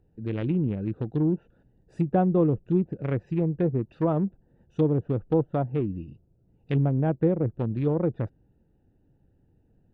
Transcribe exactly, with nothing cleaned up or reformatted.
de la línea, dijo Cruz, citando los tweets recientes de Trump sobre su esposa Heidi. El magnate respondió rechazando